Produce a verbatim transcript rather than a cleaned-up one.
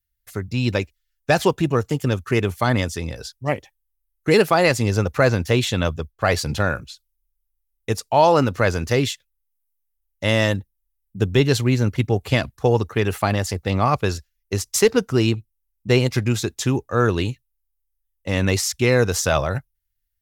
for deed. Like that's what people are thinking of creative financing is. Right. Creative financing is in the presentation of the price and terms. It's all in the presentation. And the biggest reason people can't pull the creative financing thing off is, is typically they introduce it too early and they scare the seller.